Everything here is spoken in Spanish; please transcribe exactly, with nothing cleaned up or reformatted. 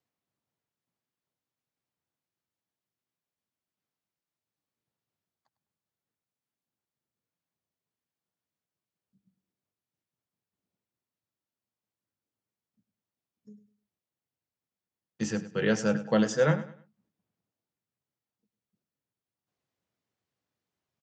¿Y se podría saber cuáles eran?